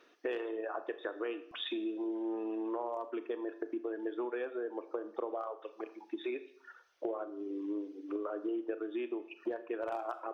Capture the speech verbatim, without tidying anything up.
eh, aquest servei. Si no apliquem aquest tipus de mesures, ens eh, podem trobar el dos mil vint-i-sis, quan la llei de residus ja quedarà